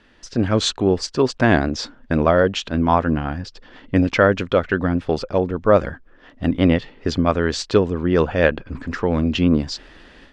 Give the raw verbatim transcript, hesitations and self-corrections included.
Weston House School still stands, enlarged and modernized, in the charge of Doctor Grenfell's elder brother, and in it his mother is still the real head and controlling genius.